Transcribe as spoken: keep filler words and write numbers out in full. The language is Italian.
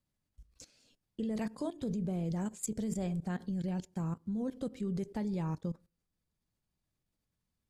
Il racconto di Beda si presenta in realtà molto più dettagliato.